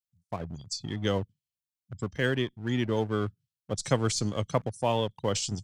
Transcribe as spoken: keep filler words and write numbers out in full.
five minutes. Here you go. I prepared it. Read it over. Let's cover some a couple follow-up questions